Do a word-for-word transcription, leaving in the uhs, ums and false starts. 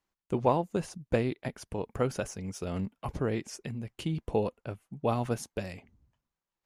The Walvis Bay Export Processing Zone operates in the key port of Walvis Bay.